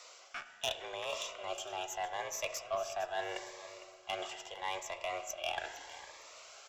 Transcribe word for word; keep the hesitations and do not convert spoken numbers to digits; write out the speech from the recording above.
eighth of May nineteen ninety-seven, six oh seven and fifty-nine seconds A M